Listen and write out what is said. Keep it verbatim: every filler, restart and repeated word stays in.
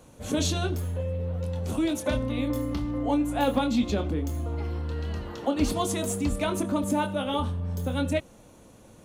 Fische, früh ins Bett gehen und äh, Bungee-Jumping. Und ich muss jetzt dieses ganze Konzert daran, daran denken.